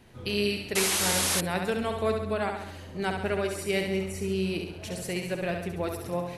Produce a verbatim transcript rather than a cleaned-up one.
I tri člana nadzornog odbora. Na prvoj sjednici će se izabrati vodstvo